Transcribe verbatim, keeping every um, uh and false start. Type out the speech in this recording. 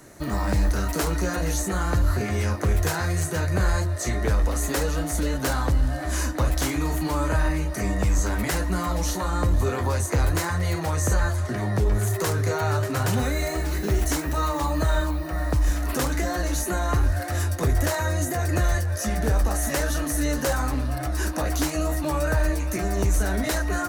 Но это только лишь снах, и я пытаюсь догнать тебя по свежим следам. Покинув мой рай, ты незаметно ушла, вырывай с корнями мой сад. Любовь только одна. Мы летим по волнам, только лишь снах. Пытаюсь догнать тебя по свежим следам. Покинув мой рай, ты незаметно